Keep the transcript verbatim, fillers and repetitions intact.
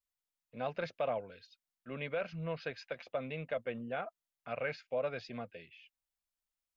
En altres paraules, l'univers no s'està expandint cap enllà a res fora de si mateix.